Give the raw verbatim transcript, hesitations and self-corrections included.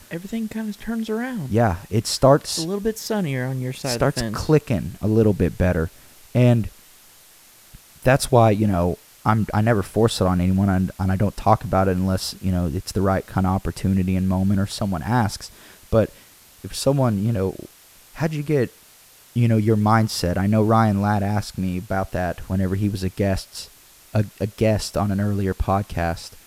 everything kind of turns around. Yeah, it starts... It's a little bit sunnier on your side of the fence. Starts clicking a little bit better. And that's why, you know, I'm, I never force it on anyone, and, and I don't talk about it unless, you know, it's the right kind of opportunity and moment or someone asks. But if someone, you know, how'd you get, you know, your mindset? I know Ryan Ladd asked me about that whenever he was a guest, a, a guest on an earlier podcast.